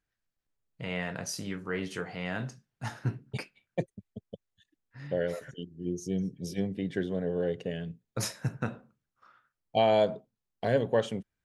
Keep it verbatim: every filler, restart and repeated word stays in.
And I see you've raised your hand. Sorry, I like to use Zoom Zoom features whenever I can. Uh, I have a question